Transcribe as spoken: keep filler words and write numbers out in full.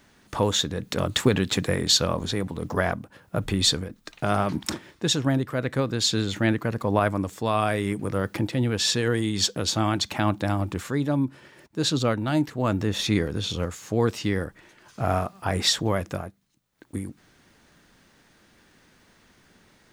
posted it on Twitter today, so I was able to grab a piece of it. Um, this is Randy Credico. This is Randy Credico Live on the Fly with our continuous series, Assange Countdown to Freedom. This is our ninth one this year. This is our fourth year. Uh, I swore I thought we